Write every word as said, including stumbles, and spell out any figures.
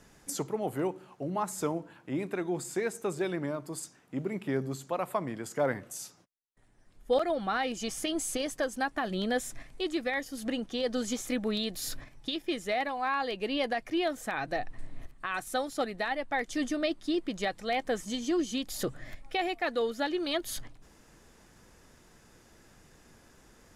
Isso promoveu uma ação e entregou cestas de alimentos e brinquedos para famílias carentes. Foram mais de cem cestas natalinas e diversos brinquedos distribuídos, que fizeram a alegria da criançada. A ação solidária partiu de uma equipe de atletas de jiu-jitsu, que arrecadou os alimentos